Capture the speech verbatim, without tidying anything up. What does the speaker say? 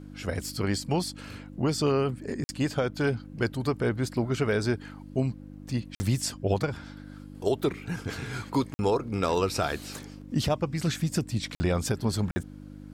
Schweiz Tourismus. Also, es geht heute, weil du dabei bist, logischerweise um die Schweiz, oder? Oder? Guten Morgen allerseits. Ich habe ein bisschen Schweizerdeutsch gelernt seit unserem